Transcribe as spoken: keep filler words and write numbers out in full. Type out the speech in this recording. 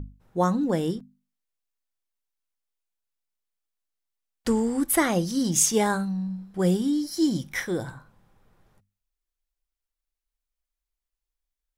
王维。独在异乡为异客，